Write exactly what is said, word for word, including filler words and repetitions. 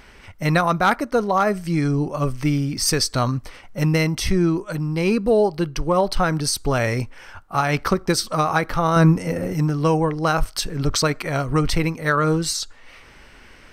And now I'm back at the live view of the system, and then to enable the dwell time display, I click this uh, icon in the lower left. It looks like uh, rotating arrows.